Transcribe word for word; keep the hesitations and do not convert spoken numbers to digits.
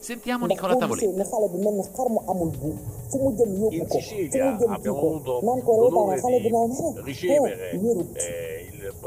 Sentiamo Nicola Tavoletti. In Sicilia abbiamo avuto l'onore di ricevere eh, il